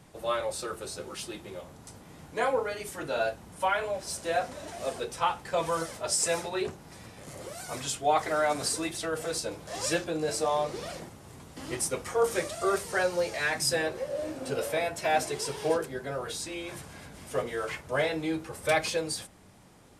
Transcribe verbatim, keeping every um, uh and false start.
vinyl surface that we're sleeping on. Now we're ready for the final step of the top cover assembly. I'm just walking around the sleep surface and zipping this on. It's the perfect earth-friendly accent to the fantastic support you're going to receive from your brand new Perfections.